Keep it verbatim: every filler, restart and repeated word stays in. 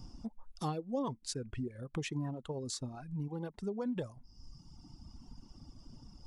I won't, said Pierre, pushing Anatole aside, and he went up to the window.